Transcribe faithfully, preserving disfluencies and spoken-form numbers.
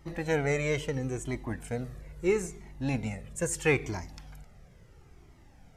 temperature variation in this liquid film is linear, it is a straight line.